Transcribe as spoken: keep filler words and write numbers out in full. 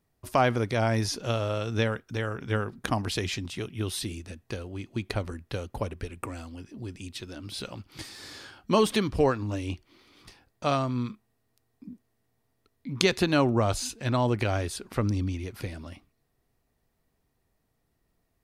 five of the guys, uh, their their their conversations, you'll you'll see that uh, we we covered uh, quite a bit of ground with with each of them. So, most importantly, um, get to know Russ and all the guys from the immediate family.